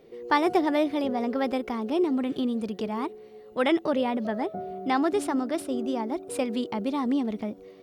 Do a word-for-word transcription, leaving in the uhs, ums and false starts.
பல தகவல்களை வழங்குவதற்காக நம்முடன் இணைந்திருக்கிறார் உடன் உரையாடுபவர் நமது சமூக செய்தியாளர் செல்வி அபிராமி அவர்கள்.